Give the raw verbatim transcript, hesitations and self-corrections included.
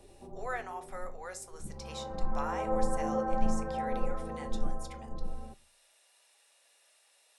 or an offer or a solicitation to buy or sell any security or financial instrument.